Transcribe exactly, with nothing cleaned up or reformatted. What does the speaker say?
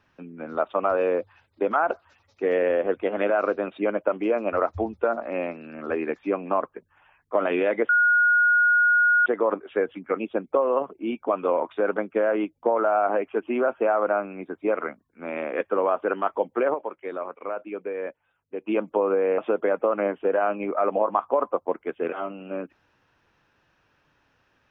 en, en la zona de, de mar, que es el que genera retenciones también en horas punta en la dirección norte, con la idea de que se, se sincronicen todos y cuando observen que hay colas excesivas se abran y se cierren. Eh, esto lo va a hacer más complejo porque los ratios de, de tiempo de paso de peatones serán a lo mejor más cortos porque serán